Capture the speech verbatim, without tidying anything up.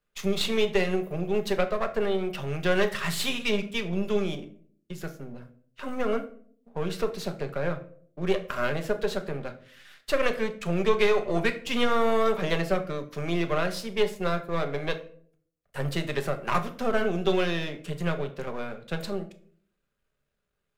중심이 되는 공동체가 떠받드는 경전을 다시 읽기 운동이 있었습니다. 혁명은 어디서부터 시작될까요? 우리 안에서부터 시작됩니다. 최근에 그 종교개혁 오백 주년 관련해서 그 국민일보나 씨비에스나 그 몇몇 단체들에서 나부터라는 운동을 개진하고 있더라고요. 전 참